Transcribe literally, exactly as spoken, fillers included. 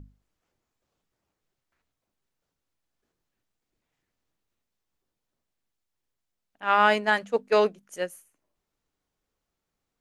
Aynen çok yol gideceğiz.